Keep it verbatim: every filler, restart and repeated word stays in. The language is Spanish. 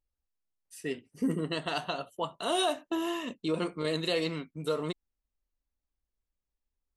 Sí. Fua. Igual me vendría bien dormir.